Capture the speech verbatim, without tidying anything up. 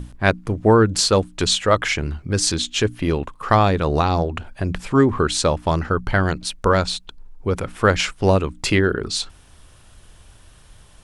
At the word self-destruction, Missus Chiffield cried aloud and threw herself on her parents' breast with a fresh flood of tears.